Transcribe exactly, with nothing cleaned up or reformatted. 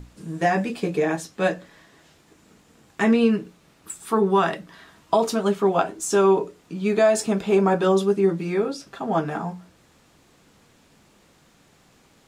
That'd be kick-ass, but I mean, for what? Ultimately for what? So you guys can pay my bills with your views? Come on now.